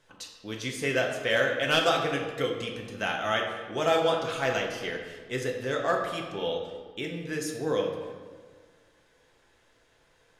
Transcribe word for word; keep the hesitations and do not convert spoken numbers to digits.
Would you say that's fair? And I'm not going to go deep into that, all right? What I want to highlight here is that there are people in this world